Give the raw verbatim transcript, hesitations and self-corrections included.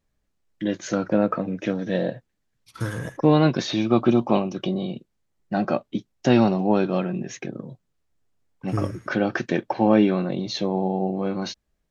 劣悪な環境で、はい。僕はなんか修学旅行の時に、なんか行ったような覚えがあるんですけど、なんかうん。暗くて怖いような印象を覚えました。